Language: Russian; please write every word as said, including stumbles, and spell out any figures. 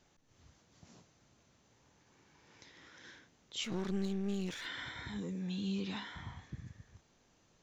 черный мир в мире